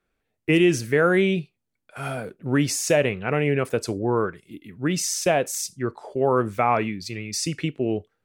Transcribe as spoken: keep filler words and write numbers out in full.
it is very uh, resetting. I don't even know if that's a word. It resets your core values. You know, you see people